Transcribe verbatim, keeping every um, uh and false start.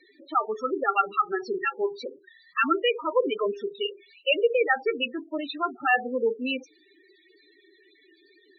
সে অবসরে যাওয়ার ভাবনা চিন্তা করছেন, এমনটাই খবর নিগম সূত্রে। এদিকে রাজ্যে বিদ্যুৎ পরিষেবা ভয়াবহ রূপ নিয়েছে।